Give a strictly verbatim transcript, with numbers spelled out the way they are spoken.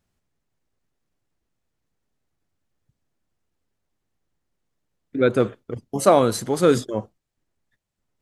Bah top. C'est pour ça, hein, c'est pour ça aussi, hein.